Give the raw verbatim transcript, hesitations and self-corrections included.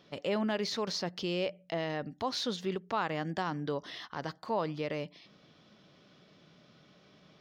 È una risorsa che eh, posso sviluppare andando ad accogliere